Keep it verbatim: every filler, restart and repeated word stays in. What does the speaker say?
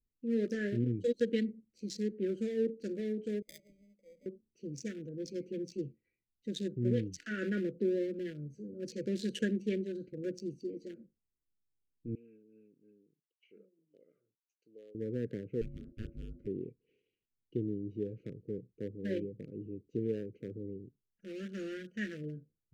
因为我在欧洲这边，嗯、其实比如说整个欧洲都挺像的那些天气，就是不会差那么多那样子，嗯、而且都是春天，就是同个季节这样。嗯嗯嗯，是，我我在感受，可以给你一些反馈，到时候也把一些经验传授给你。好啊好啊，太好了。